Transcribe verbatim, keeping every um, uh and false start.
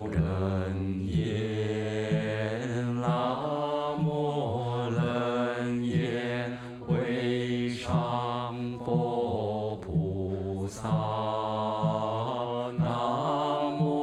人言南无人言会上佛菩萨。